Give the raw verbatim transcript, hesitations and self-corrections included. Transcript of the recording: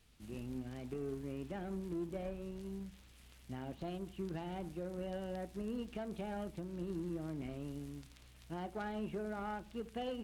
Ding, I do, re, dum, de, day. Now since you had your will, let me come tell to me your name. Likewise your occupation.